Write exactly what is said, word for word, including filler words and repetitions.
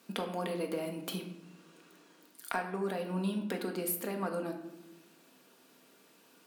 tuo amore redenti. Allora, in un impeto di estrema donazione,